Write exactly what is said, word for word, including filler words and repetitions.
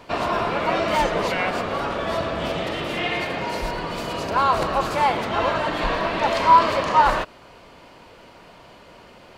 Bravo, ok, lavora di spalle e qua.